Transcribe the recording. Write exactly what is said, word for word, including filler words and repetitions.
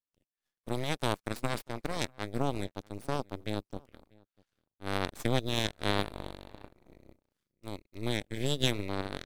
Кроме этого, в Красноярском крае огромный потенциал по биотопливу. Сегодня ну, мы видим